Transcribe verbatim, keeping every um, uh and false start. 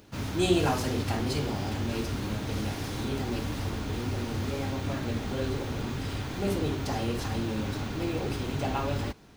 นี่เราสนิทกันไม่ใช่หรอทำไมถึงเป็นแบบนี้ทำไมถึงทำนี้มันแย่มากๆเลยผมเลยผมไม่สนิทใจใครเลยครับไม่โอเคที่จะเล่าให้ใคร